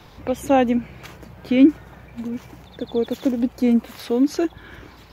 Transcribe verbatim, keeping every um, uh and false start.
посадим. Тут тень. Такое, кто любит тень, тут солнце.